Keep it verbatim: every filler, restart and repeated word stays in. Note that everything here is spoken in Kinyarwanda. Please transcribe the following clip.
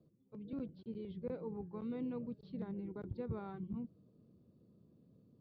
ubyukirijwe ubugome no gukiranirwa by'abantu